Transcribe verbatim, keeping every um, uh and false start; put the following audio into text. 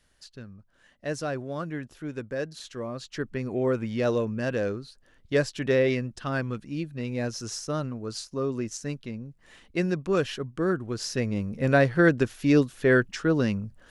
As I wandered through the bedstraws, tripping o'er the yellow meadows, yesterday in time of evening, as the sun was slowly sinking, in the bush a bird was singing, and I heard the fieldfare trilling,